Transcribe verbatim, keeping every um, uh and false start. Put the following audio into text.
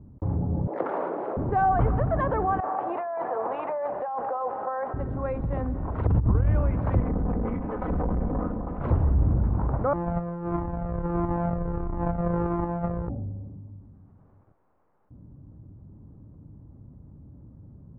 So, is this another one of Peter's the leaders don't go first situations? Really seems the need to be going first. No.